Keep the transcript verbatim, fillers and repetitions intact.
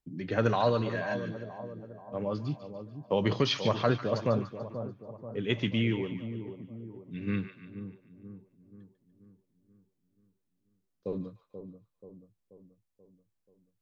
الإجهاد العضلي أقل. فاهم قصدي؟ هو بيخش في مرحلة أصلا الاي تي بي وال مهم. اتفضل.